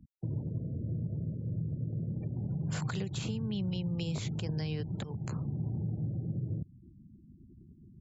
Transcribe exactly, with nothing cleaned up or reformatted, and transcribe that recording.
включи мимимишки на ютуб